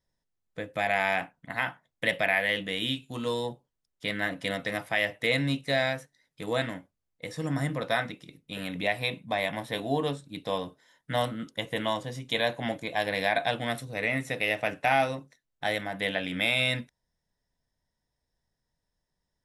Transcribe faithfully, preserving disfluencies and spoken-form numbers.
Pues para, ajá, preparar el vehículo, que, na- que no tenga fallas técnicas, y bueno, eso es lo más importante, que en el viaje vayamos seguros y todo. No, este, no sé si quiera como que agregar alguna sugerencia que haya faltado, además del alimento.